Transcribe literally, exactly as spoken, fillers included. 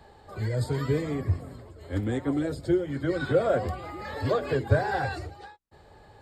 Yes, indeed. And make them miss, too. You're doing good. Look at that.